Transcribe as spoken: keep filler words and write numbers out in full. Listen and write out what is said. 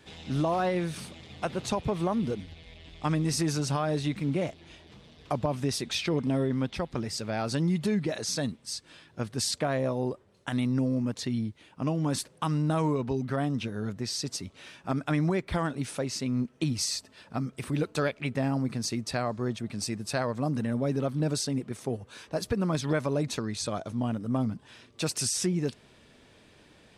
live at the top of London. I mean, this is as high as you can get above this extraordinary metropolis of ours, and you do get a sense of the scale and enormity and almost unknowable grandeur of this city. Um, I mean, we're currently facing east. Um, if we look directly down, we can see Tower Bridge, we can see the Tower of London in a way that I've never seen it before. That's been the most revelatory sight of mine at the moment, just to see the